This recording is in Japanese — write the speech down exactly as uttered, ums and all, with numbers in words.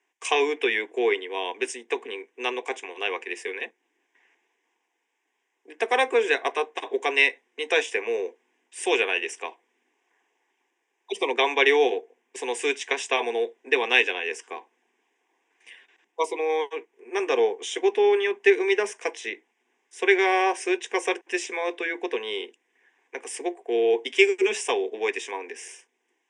買うという行為には別に特に何の価値もないわけですよね。宝くじで当たったお金に対してもそうじゃないですか。人の頑張りをその数値化したものではないじゃないですか。そのなんだろう、仕事によって生み出す価値、それが数値化されてしまうということになんかすごくこう息苦しさを覚えてしまうんです。